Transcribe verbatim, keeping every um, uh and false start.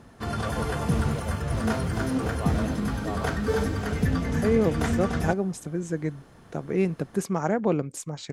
ايوه بالظبط، حاجه مستفزه جدا. طب ايه، انت بتسمع راب ولا ما بتسمعش